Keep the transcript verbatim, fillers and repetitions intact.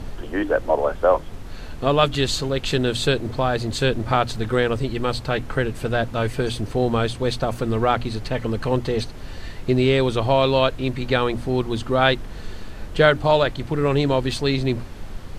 to use that model ourselves. I loved your selection of certain players in certain parts of the ground. I think you must take credit for that, though, first and foremost. Westhoff and the ruck, his attack on the contest in the air was a highlight. Impey going forward was great. Jared Polak, you put it on him, obviously, isn't he?